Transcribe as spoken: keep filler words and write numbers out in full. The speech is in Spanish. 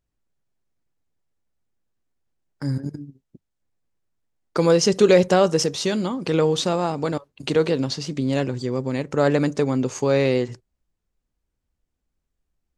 Ah. Como dices tú, los estados de excepción, ¿no? Que los usaba, bueno, creo que no sé si Piñera los llegó a poner, probablemente cuando fue